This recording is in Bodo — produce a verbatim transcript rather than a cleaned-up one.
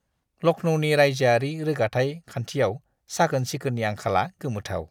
लखनऊनि रायजोआरि रोगाथाइ खान्थियाव साखोन-सिखोननि आंखाला गोमोथाव।